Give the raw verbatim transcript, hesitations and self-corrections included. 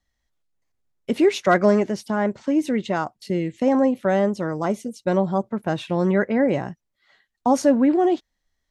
If you're struggling at this time, please reach out to family, friends, or a licensed mental health professional in your area. Also, we want to